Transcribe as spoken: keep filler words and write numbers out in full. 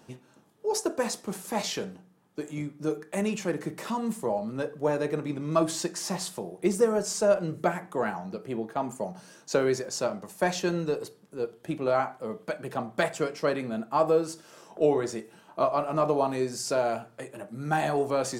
What's the best profession that you that any trader could come from that where they're going to be the most successful? Is there a certain background that people come from? So is it a certain profession that that people are, at, or become better at trading than others, or is it uh, another one is uh, you know, male versus